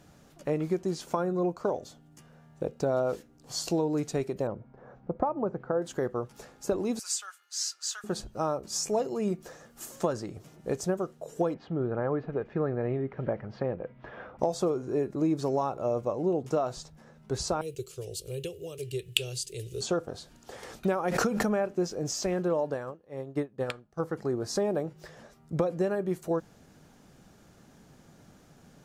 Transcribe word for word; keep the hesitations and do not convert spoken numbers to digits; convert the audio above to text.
and you get these fine little curls that uh, slowly take it down. The problem with a card scraper is that it leaves the surface, surface uh, slightly fuzzy. It's never quite smooth, and I always have that feeling that I need to come back and sand it. Also, it leaves a lot of uh, little dust beside the curls, and I don't want to get dust into the surface. Now, I could come at this and sand it all down and get it down perfectly with sanding, but then I'd be forced